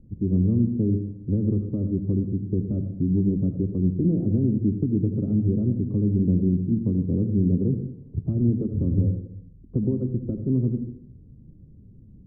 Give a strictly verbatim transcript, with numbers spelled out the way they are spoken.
rządzącej we Wrocławiu politycy partii, głównej partii opozycyjnej, a z nami dzisiaj w studiu dr Andrzej Ranke, Collegium Da Vinci, politolog. Dzień dobry. Panie doktorze, to było takie starcie, można by